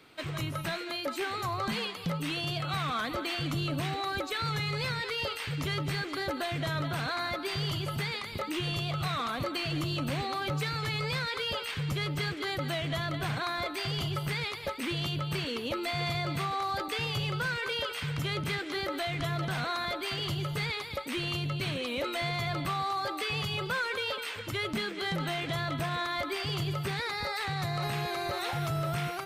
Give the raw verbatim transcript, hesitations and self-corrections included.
समझो ये आंधे ही हो जाए न्यारी, गजब बड़ा भारी से ये आंधे ही हो जाए न्यारी, गजब बड़ा भारी से रीति में बोदी बड़ी, गजब बड़ा भारी से रीति में बोदी बड़ी, गजब बड़ा भारी से।